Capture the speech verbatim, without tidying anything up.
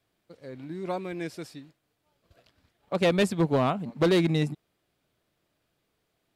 lui ramener ceci. Ok, merci beaucoup. Hein.